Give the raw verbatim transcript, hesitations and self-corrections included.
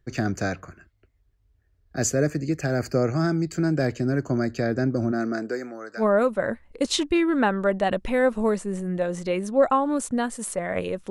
کمتر کنن. از طرف دیگه طرفدارها هم میتونن در کنار کمک کردن به هنرمندای مورد Moreover, it should be remembered that a pair of horses in those days were almost necessary if